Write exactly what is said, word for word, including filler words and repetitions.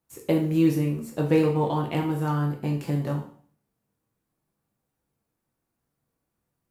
and Musings, available on Amazon and Kindle.